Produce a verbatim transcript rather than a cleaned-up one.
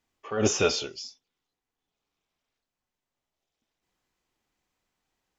Predecessors